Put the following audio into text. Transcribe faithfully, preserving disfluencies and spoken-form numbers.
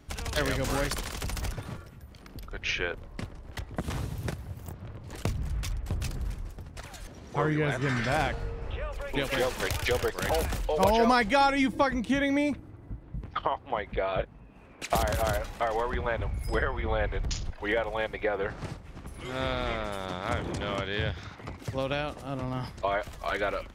There we go, boys. Good shit. How are you guys getting back? Jailbreak, jailbreak, jailbreak. Oh, oh, oh my god, are you fucking kidding me? Oh my god. Alright, alright, alright, where are we landing? Where are we landing? We gotta land together. Uh, I have no idea. Load out? I don't know. Alright, I gotta.